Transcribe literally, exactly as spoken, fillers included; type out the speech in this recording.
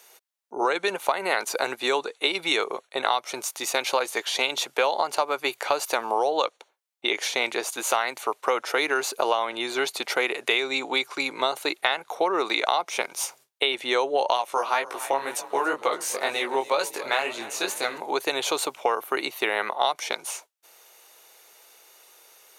Ribbon Finance unveiled Avio, an options decentralized exchange built on top of a custom rollup. The exchange is designed for pro traders, allowing users to trade daily, weekly, monthly, and quarterly options. Avio will offer high-performance order books and a robust managing system with initial support for Ethereum options.